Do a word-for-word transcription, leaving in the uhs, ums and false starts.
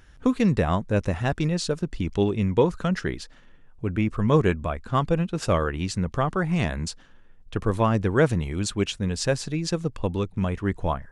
Who can doubt that the happiness of the people in both countries would be promoted by competent authorities in the proper hands to provide the revenues which the necessities of the public might require?